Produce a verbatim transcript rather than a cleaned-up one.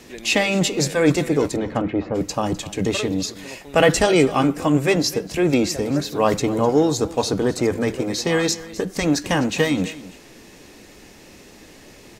Change is very difficult in a country so tied to traditions, but I tell you, I'm convinced that through these things, writing novels, the possibility of making a series, that things can change.